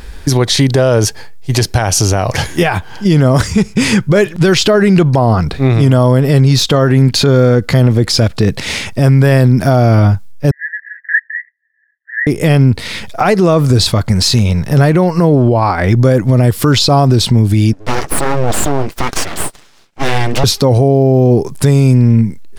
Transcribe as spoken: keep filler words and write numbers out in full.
is what she does. He just passes out. Yeah, you know, but they're starting to bond, mm-hmm. you know, and, and he's starting to kind of accept it. And then, uh, and, and I love this fucking scene, and I don't know why, but when I first saw this movie, that song was so effective, and just the whole thing